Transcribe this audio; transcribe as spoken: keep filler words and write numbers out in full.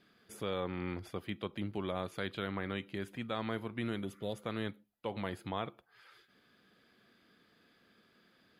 Să, să fii tot timpul la să ai cele mai noi chestii, dar am mai vorbit noi despre asta, nu e tocmai smart.